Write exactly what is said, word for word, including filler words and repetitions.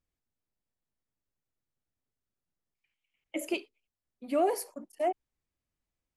Es que yo escuché,